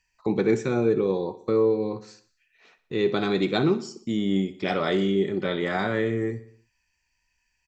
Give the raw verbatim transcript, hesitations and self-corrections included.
competencia de los Juegos eh, Panamericanos y claro, ahí en realidad es